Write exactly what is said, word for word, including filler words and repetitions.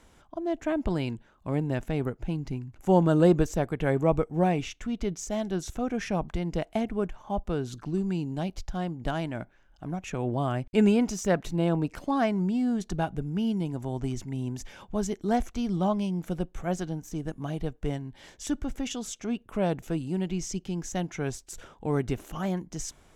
on their trampoline or in their favorite painting. Former Labor Secretary Robert Reich tweeted Sanders photoshopped into Edward Hopper's gloomy nighttime diner. I'm not sure why. In The Intercept, Naomi Klein mused about the meaning of all these memes. Was it lefty longing for the presidency that might have been, superficial street cred for unity-seeking centrists, or a defiant dis-